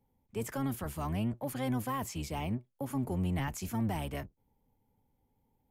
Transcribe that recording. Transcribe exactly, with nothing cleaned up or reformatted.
Dit kan een vervanging of renovatie zijn of een combinatie van beide.